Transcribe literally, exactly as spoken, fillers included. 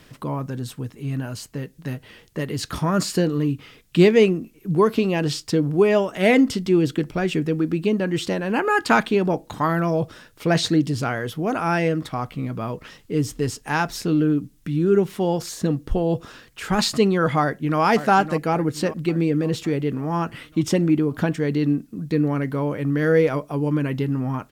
of God that is within us, that that that is constantly giving, working at us to will and to do his good pleasure, then we begin to understand. And I'm not talking about carnal, fleshly desires. What I am talking about is this absolute, beautiful, simple, trusting your heart. You know, I heart, thought you know, that God would set, give me a ministry I didn't want. He'd send me to a country I didn't didn't want to go and marry a, a woman I didn't want.